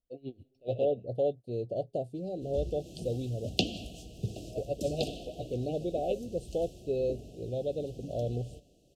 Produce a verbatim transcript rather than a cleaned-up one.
مم. هتقعد هتقعد تقطع فيها، اللي هو تقعد تسويها بقى. اكنها اكنها بيضة عادي، بس تقعد ت- اللي هو بدل ما تبقى نص.